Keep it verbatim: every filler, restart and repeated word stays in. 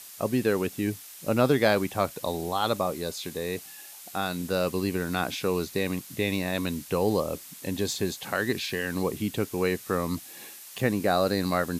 I'll be there with you. Another guy we talked a lot about yesterday on the Believe It or Not show was Danny, Danny Amendola, and just his target share and what he took away from Kenny Golladay and Marvin